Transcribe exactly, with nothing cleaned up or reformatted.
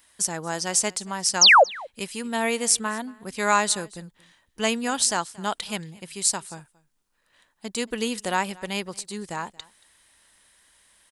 As I was, I said to myself, if you marry this man with your eyes open, blame yourself, not him, if you suffer. I do believe that I have been able to do that.